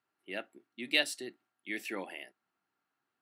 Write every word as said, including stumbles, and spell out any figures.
Yep, you guessed it, your throw hand.